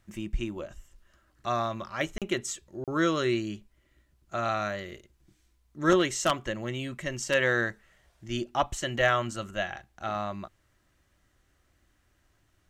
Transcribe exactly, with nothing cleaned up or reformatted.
V P with. Um, I think it's really, uh, really something when you consider the ups and downs of that. Um,